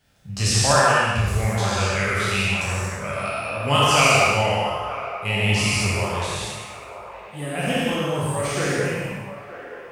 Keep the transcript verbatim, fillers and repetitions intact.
disheartening performances I've ever seen from uh, one side of the ball in A C C football history. Yeah, I think one of the more frustrating